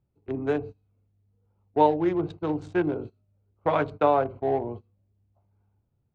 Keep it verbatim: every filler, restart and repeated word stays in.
in this. While we were still sinners, Christ died for us.